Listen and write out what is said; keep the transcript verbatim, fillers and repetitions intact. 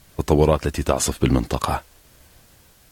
التطورات التي تعصف بالمنطقة.